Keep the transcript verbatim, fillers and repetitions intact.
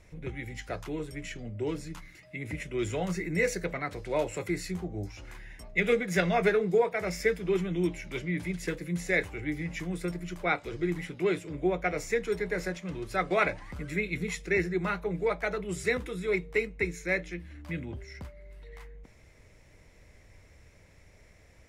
dois mil e vinte, quatorze, vinte e um, doze e em vinte e dois, onze. E nesse campeonato atual só fez cinco gols. Em dois mil e dezenove era um gol a cada cento e dois minutos. dois mil e vinte, cento e vinte e sete. dois mil e vinte e um, cento e vinte e quatro. dois mil e vinte e dois, um gol a cada cento e oitenta e sete minutos. Agora, em vinte e três, ele marca um gol a cada duzentos e oitenta e sete minutos.